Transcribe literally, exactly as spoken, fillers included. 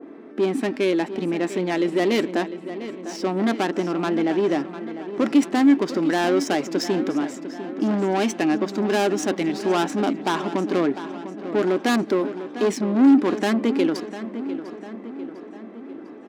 Piensan que las primeras señales de alerta son una parte normal de la vida, porque están acostumbrados a estos síntomas y no están acostumbrados a tener su asma bajo control. Por lo tanto, es muy importante que los